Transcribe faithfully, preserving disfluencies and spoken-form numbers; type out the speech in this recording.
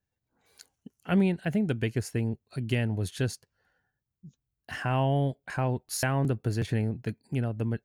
I mean, I think the biggest thing again was just how how sound the positioning, the you know the